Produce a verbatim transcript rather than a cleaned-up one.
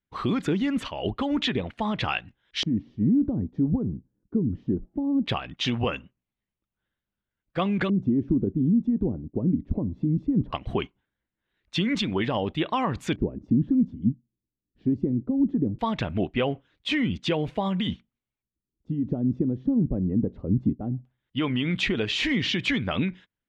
菏泽烟草高质量发展是时代之问，更是发展之问。刚刚结束的第一阶段管理创新现场会，紧紧围绕第二次转型升级，实现高质量发展目标聚焦发力，既展现了上半年的成绩单，又明确了蓄势聚能、